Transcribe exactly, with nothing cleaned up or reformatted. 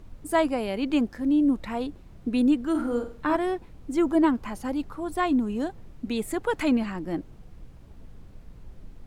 जायगायारि देंखोनि नुथाय, बेनि गोहो आरो जिउगोनां थासारिखौ जाय नुयो बेसो फोथायनो हागोन।